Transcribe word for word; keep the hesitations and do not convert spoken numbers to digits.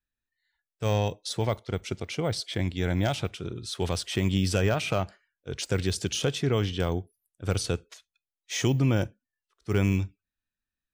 to słowa, które przytoczyłaś z księgi Jeremiasza, czy słowa z księgi Izajasza, czterdziesty trzeci rozdział, werset siódmy, w którym